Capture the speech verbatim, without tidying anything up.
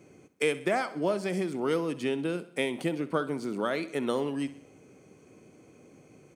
if that wasn't his real agenda and Kendrick Perkins is right, and the only reason